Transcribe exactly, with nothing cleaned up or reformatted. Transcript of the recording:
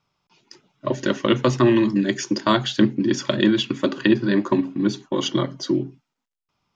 Auf der Vollversammlung am nächsten Tag stimmten die israelischen Vertreter dem Kompromissvorschlag zu.